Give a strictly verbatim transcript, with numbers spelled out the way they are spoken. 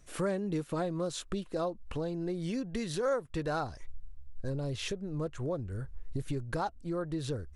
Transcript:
Friend, if I must speak out plainly, you deserve to die. And I shouldn't much wonder if you got your desert.